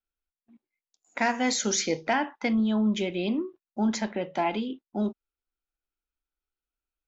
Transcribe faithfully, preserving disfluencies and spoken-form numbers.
Cada societat tenia un gerent, un secretari, un